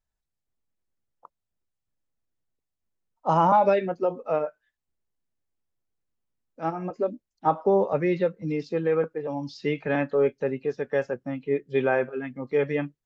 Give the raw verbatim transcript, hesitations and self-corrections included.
हाँ हाँ भाई, मतलब हाँ मतलब आपको अभी जब इनिशियल लेवल पे जब हम सीख रहे हैं तो एक तरीके से कह सकते हैं कि रिलायबल है, क्योंकि अभी हम